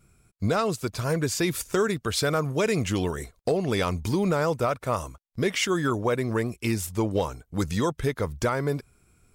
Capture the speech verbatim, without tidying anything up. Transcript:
Now's the time to save thirty percent on wedding jewelry, only on Blue Nile dot com. Make sure your wedding ring is the one with your pick of diamond.